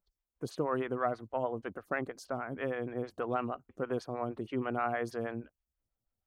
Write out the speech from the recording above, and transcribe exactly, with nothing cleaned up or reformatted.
the story of the rise and fall of Victor Frankenstein and his dilemma. For this, I wanted to humanize and